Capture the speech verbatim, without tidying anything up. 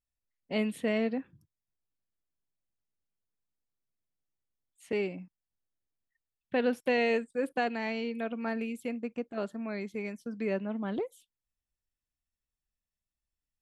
¿En serio? Sí. Pero ustedes están ahí normal y sienten que todo se mueve y siguen sus vidas normales.